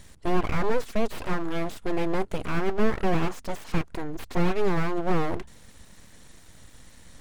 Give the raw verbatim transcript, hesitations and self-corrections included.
They had almost reached Elmhurst when they met the Oliver Erastus Hopkins driving along the road.